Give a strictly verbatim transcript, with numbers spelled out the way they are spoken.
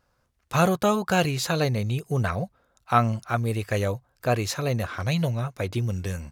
भारताव गारि सालायनायनि उनाव आं आमेरिकायाव गारि सालायनो हानाय नङा बायदि मोनदों।